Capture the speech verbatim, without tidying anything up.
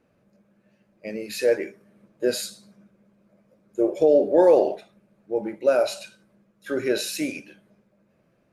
And he said, this, the whole world will be blessed through his seed.